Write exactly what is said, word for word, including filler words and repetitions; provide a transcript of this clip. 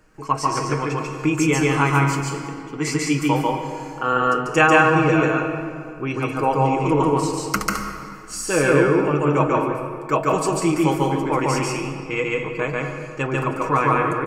classes are pretty much B T N hyphen specific. So this is default, and down here we have got the other ones. So what have we got? We've got bottom default, we've already seen here, okay. Then we've got primary,